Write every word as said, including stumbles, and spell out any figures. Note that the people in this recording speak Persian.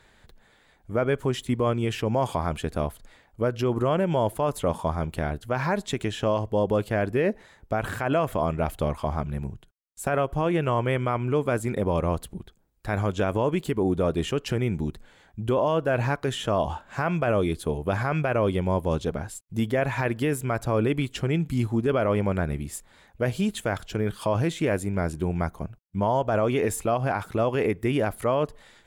و به پشتیبانی شما خواهم شتافت و جبران مافات را خواهم کرد و هر چه که شاه بابا کرده بر خلاف آن رفتار خواهم نمود. سراپای نامه مملو از این عبارات بود. تنها جوابی که به او داده شد چنین بود: دعا در حق شاه هم برای تو و هم برای ما واجب است. دیگر هرگز مطالبی چنین بیهوده برای ما ننویس و هیچ وقت چنین خواهشی از این مظلوم مکن. ما برای اصلاح اخلاق عده‌ای افراد